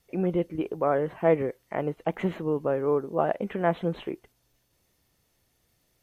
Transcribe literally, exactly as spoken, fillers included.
Immediately bar is Hyder and is accessible by road via International Street.